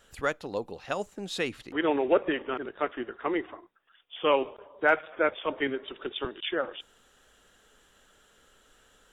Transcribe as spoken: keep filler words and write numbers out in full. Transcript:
threat to local health and safety. We don't know what they've done in the country they're coming from. So that's, that's something that's of concern to sheriffs.